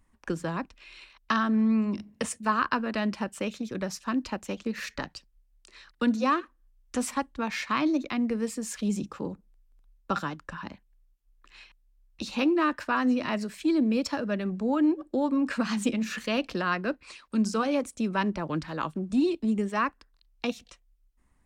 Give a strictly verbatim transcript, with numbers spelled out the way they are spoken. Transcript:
gesagt. Ähm, es war aber dann tatsächlich oder es fand tatsächlich statt. Und ja, das hat wahrscheinlich ein gewisses Risiko bereitgehalten. Ich hänge da quasi also viele Meter über dem Boden, oben quasi in Schräglage und soll jetzt die Wand darunter laufen, die, wie gesagt, echt